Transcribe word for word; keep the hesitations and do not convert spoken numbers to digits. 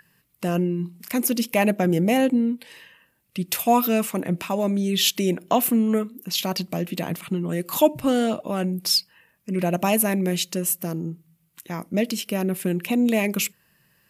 dann kannst du dich gerne bei mir melden. Die Tore von Empower Me stehen offen. Es startet bald wieder einfach eine neue Gruppe und wenn du da dabei sein möchtest, dann ja, melde dich gerne für ein Kennenlerngespräch.